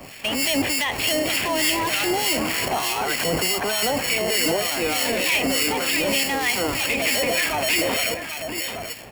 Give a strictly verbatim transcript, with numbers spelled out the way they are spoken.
They've been for about two, four in the afternoon. Oh, I reckon we could work around that. Okay, that's really nice.